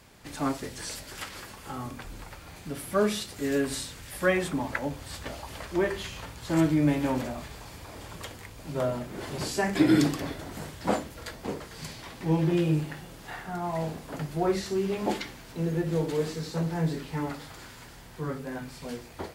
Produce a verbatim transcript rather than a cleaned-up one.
topics. Um, the first is phrase model stuff, which some of you may know about. The, the second will be how voice leading, individual voices sometimes account for events like